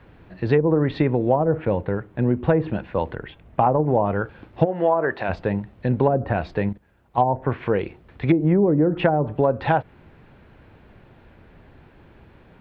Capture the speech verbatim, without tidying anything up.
is able to receive a water filter and replacement filters, bottled water, home water testing, and blood testing, all for free. To get you or your child's blood tested,